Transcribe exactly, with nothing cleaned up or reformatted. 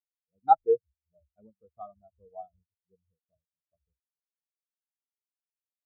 Like, not this, but I went for a shot on that for a while. And it just didn't hit, so I